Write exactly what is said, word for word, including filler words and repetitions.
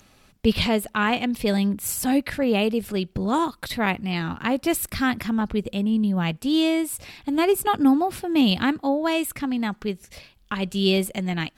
because I am feeling so creatively blocked right now. I just can't come up with any new ideas, and that is not normal for me. I'm always coming up with ideas and then I